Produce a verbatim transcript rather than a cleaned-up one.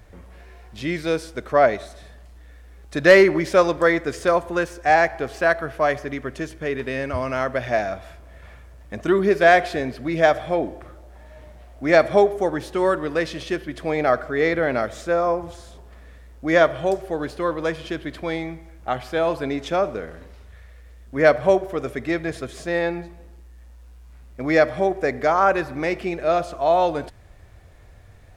Jesus the Christ. Today we celebrate the selfless act of sacrifice that he participated in on our behalf. And through his actions, we have hope. We have hope for restored relationships between our Creator and ourselves. We have hope for restored relationships between ourselves and each other. We have hope for the forgiveness of sin. And we have hope that God is making us all into